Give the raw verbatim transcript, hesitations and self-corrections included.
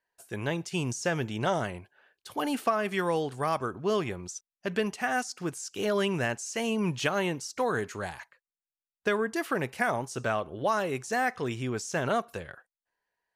In nineteen seventy-nine, twenty-five-year-old Robert Williams had been tasked with scaling that same giant storage rack. There were different accounts about why exactly he was sent up there.